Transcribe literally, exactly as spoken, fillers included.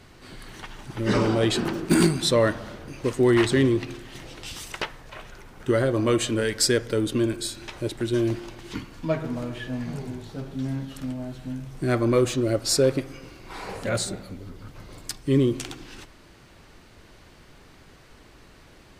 Motion. Sorry. Before you, is there any, do I have a motion to accept those minutes as presented? Make a motion to accept the minutes from the last meeting. I have a motion. Do I have a second? Yes. Any